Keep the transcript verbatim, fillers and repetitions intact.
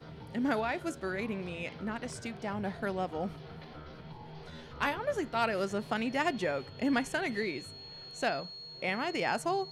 And my wife was berating me not to stoop down to her level. I honestly thought it was a funny dad joke, and my son agrees. So, am I the asshole?